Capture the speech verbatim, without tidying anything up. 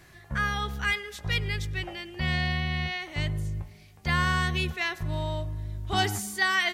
Auf einem Spinnen, Spinnennetz, da rief er froh, Hussa,